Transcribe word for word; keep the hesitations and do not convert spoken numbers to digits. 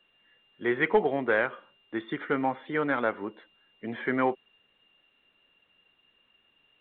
Les échos grondèrent, des sifflements sillonnèrent la voûte, une fumée